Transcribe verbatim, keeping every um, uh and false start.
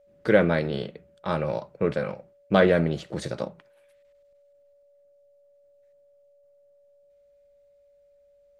くらい前に、あの、フロリダのマイアミに引っ越してたと。